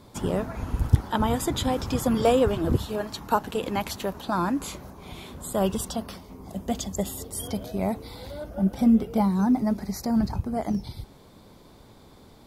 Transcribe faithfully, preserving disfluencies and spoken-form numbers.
here. Um, I also tried to do some layering over here. I wanted to propagate an extra plant. So I just took a bit of this stick here and pinned it down and then put a stone on top of it and